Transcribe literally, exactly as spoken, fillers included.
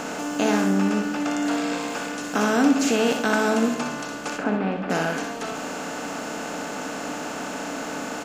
and arm J-arm connector.